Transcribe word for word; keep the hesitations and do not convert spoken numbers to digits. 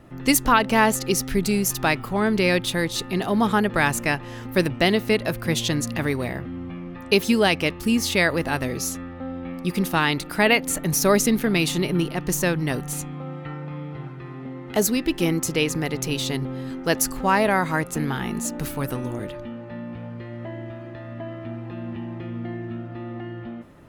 This podcast is produced by Coram Deo Church in Omaha, Nebraska, for the benefit of Christians everywhere. If you like it, please share it with others. You can find credits and source information in the episode notes. As we begin today's meditation, let's quiet our hearts and minds before the Lord.